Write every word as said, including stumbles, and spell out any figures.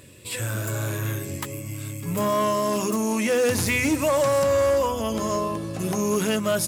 کردی، ماه روی زیبا، روح مست